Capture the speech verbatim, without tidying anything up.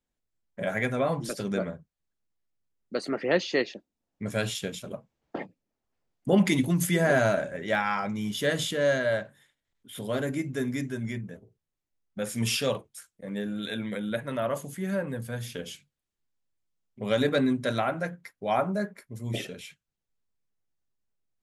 يعني حاجة تبعهم بس بتستخدمها. بس ما فيهاش شاشة. ما فيهاش شاشة، لا. ممكن يكون حلو. فيها يعني شاشة صغيرة جدا جدا جدا، بس مش شرط. يعني ال- ال- اللي احنا نعرفه فيها ان ما فيهاش شاشة، وغالبا انت اللي عندك وعندك ما فيهوش شاشة.